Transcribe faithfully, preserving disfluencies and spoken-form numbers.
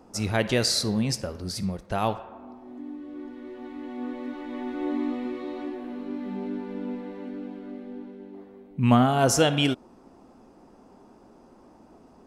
irradiações da luz imortal. Mas a milênios